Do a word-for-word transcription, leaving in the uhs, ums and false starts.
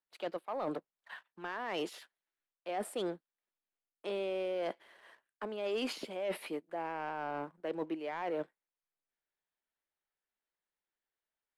de quem eu tô falando. Mas, é assim, é, a minha ex-chefe da, da imobiliária,